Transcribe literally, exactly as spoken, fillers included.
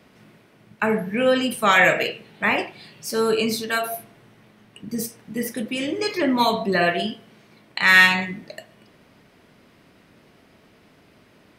are really far away, right? So instead of this, this could be a little more blurry, and